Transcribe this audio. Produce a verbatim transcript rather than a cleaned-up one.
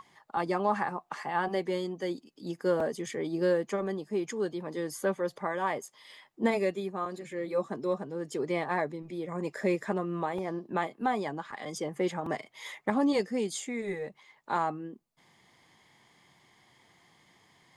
啊，阳光海海岸那边的一个就是一个专门你可以住的地方，就是 Surfers Paradise， 那个地方就是有很多很多的酒店 Airbnb， 然后你可以看到满眼满蔓延的海岸线，非常美。然后你也可以去啊。嗯